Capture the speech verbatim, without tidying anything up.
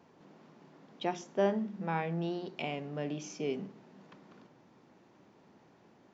Justen Marnie and Millicent